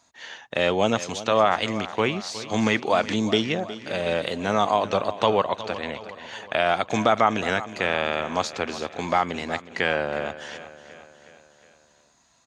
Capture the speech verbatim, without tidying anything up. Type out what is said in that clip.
آآ وأنا في مستوى علمي كويس، هم يبقوا قابلين بيّا آآ إن أنا أقدر أتطوّر أكتر هناك. آآ أكون بقى باعمل هناك masters، أكون باعمل هناك